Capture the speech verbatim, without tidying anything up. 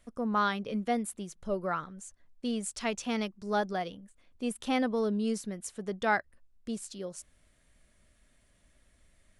mind invents these pogroms, these titanic bloodlettings, these cannibal amusements for the dark, bestial.